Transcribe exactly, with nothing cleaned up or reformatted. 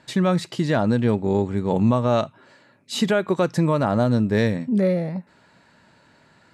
실망시키지 않으려고 그리고 엄마가 싫어할 것 같은 건 안 하는데 네.